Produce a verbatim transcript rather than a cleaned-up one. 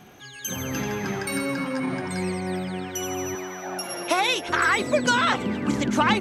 Hey, I forgot! With the tri